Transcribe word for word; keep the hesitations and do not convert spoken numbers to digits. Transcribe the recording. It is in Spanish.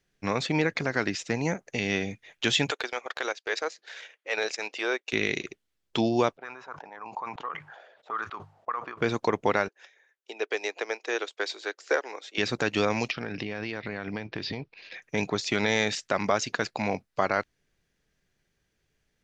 No, sí, mira que la calistenia, eh, yo siento que es mejor que las pesas en el sentido de que tú aprendes a tener un control sobre tu propio peso corporal, independientemente de los pesos externos, y eso te ayuda mucho en el día a día realmente, ¿sí? En cuestiones tan básicas como parar